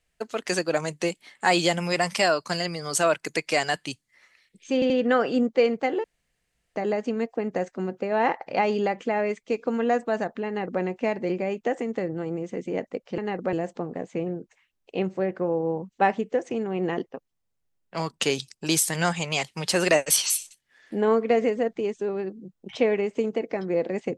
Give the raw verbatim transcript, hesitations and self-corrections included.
porque seguramente ahí ya no me hubieran quedado con el mismo sabor que te quedan a ti. Sí, no, inténtalo. Tal así me cuentas cómo te va. Ahí la clave es que como las vas a aplanar van a quedar delgaditas, entonces no hay necesidad de que aplanar las pongas en, en fuego bajito, sino en alto. Ok, listo, no, genial, muchas gracias. No, gracias a ti, eso chévere este intercambio de recetas.